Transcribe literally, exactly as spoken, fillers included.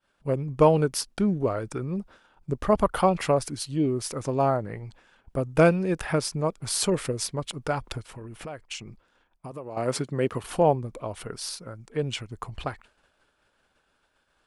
When bonnets do widen, the proper contrast is used as a lining, but then it has not a surface much adapted for reflection. Otherwise, it may perform that office and injure the complexion.